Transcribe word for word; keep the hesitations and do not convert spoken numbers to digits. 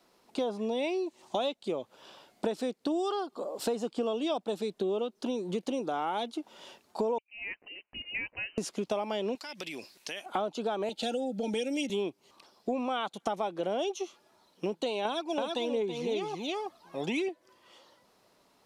Que nem, olha aqui, ó. Prefeitura fez aquilo ali, ó. Prefeitura de Trindade colocou escrita lá, mas nunca abriu. Antigamente era o Bombeiro Mirim. O mato tava grande, não tem água, não, água, tem, não energia, tem energia ali.